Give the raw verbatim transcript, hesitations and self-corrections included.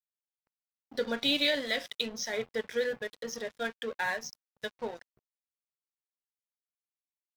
The material left inside the drill bit is referred to as the core.